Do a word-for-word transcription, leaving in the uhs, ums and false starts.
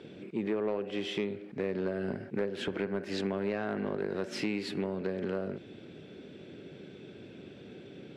ideologici del, del suprematismo ariano, del razzismo, del